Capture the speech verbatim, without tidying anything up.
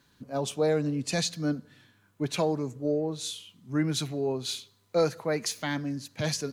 Elsewhere in the New Testament, we're told of wars, rumors of wars, earthquakes, famines, pestilence,